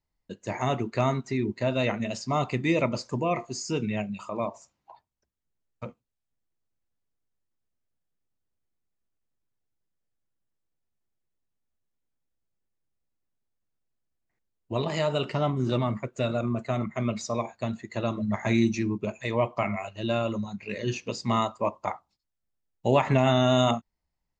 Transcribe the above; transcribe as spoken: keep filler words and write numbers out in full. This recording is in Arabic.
الاتحاد وكانتي وكذا، يعني اسماء كبيره بس كبار في السن يعني خلاص. والله هذا الكلام من زمان، حتى لما كان محمد صلاح كان في كلام انه حيجي وحيوقع مع الهلال وما ادري ايش، بس ما اتوقع. هو احنا